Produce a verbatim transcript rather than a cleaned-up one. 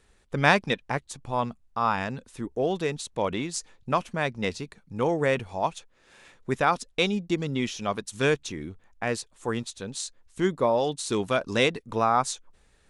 The magnet acts upon iron through all dense bodies, not magnetic nor red-hot, without any diminution of its virtue, as, for instance, through gold, silver, lead, glass,